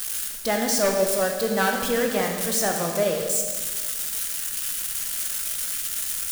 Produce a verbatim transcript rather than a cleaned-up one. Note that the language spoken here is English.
Dennis Oglethorpe did not appear again for several days.